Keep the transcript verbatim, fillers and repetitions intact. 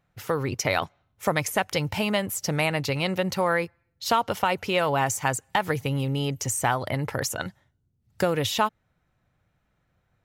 for retail. From accepting payments to managing inventory, Shopify P O S has everything you need to sell in person. Go to shop.